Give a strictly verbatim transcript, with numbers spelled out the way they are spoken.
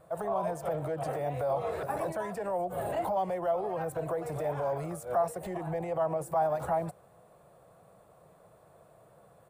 Everyone has been good to Danville. Attorney General Kwame Raoul has been great to Danville. He's prosecuted many of our most violent crimes.